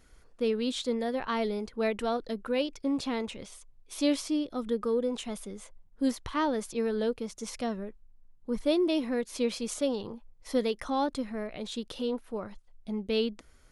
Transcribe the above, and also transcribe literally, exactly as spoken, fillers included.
They reached another island where dwelt a great enchantress, Circe of the golden tresses, whose palace Eurylochus discovered. Within they heard Circe singing, so they called to her and she came forth and bade